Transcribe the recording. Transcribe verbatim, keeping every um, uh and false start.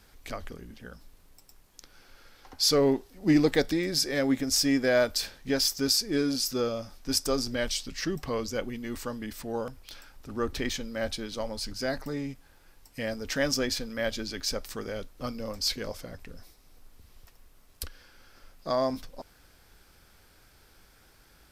calculated here. So we look at these and we can see that yes, this is the this does match the true pose that we knew from before. The rotation matches almost exactly, and the translation matches except for that unknown scale factor. Um,